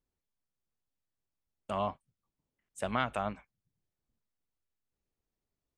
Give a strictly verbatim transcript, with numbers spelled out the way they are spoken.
اه، سمعت عنها.